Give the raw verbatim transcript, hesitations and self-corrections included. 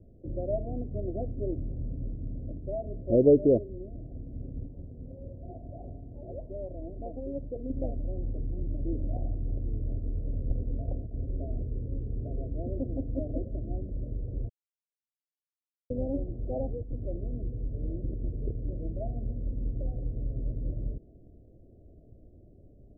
Ahí voy, tío.